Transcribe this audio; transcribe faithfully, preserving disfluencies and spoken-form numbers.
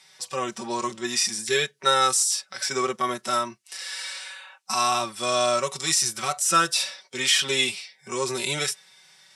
Spravili to bol rok dvetisícdevätnásť, ak si dobre pamätám. A v roku dvetisícdvadsať prišli rôzne investície